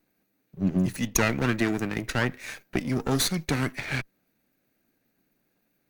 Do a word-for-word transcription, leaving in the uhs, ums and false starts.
Mm-hmm. If you don't want to deal with an egg trait, but you also don't have